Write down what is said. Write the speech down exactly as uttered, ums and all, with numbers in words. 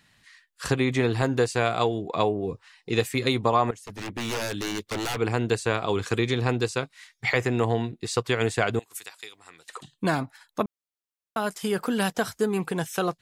خريجين الهندسة أو أو إذا في أي برامج تدريبية لطلاب الهندسة أو لخريجين الهندسة بحيث أنهم يستطيعون يساعدونكم في تحقيق مهمتكم. نعم، طبعا هي كلها تخدم يمكن الثلاث